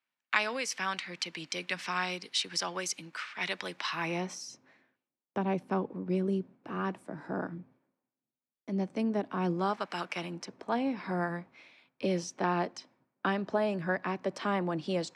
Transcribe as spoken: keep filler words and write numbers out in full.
I always found her to be dignified. She was always incredibly pious, but I felt really bad for her. And the thing that I love about getting to play her is that I'm playing her at the time when he is